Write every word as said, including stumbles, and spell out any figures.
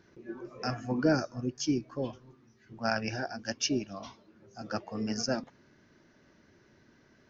avuga urukiko rwabiha agaciro agakomeza kubikurikirana